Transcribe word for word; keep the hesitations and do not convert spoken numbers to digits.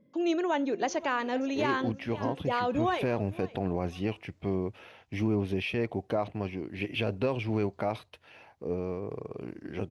พรุ่งนี้มันวันหยุดราชการนะรู้หรือEt ยัง où tu หยุด rentres et ยาว tu peux ด้วย faire en fait ton loisir. Tu peux jouer aux échecs, aux cartes. Moi, je- j'ai- j'adore jouer aux cartes. Euh,